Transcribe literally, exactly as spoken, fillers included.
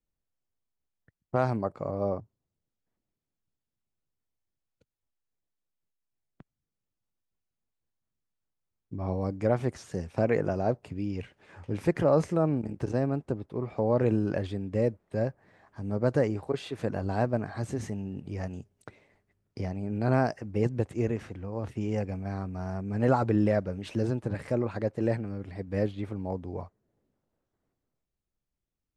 فاهمك اه. ما هو الجرافيكس فرق الالعاب كبير. والفكره اصلا انت زي ما انت بتقول حوار الاجندات ده، اما بدأ يخش في الالعاب انا حاسس ان يعني يعني ان انا بقيت بتقرف، اللي هو في ايه يا جماعه، ما ما نلعب اللعبه، مش لازم تدخلوا الحاجات اللي احنا ما بنحبهاش دي في الموضوع.